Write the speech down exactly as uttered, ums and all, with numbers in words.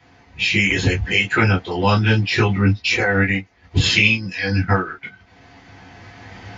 She is a patron of the London children's charity Seen and Heard.